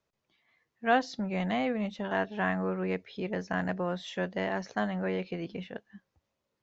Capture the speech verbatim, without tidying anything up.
راست میگه. نمیبینی چقدر رنگ و روی پیرزنه باز شده؟ اصلا انگار یکی دیگه شده.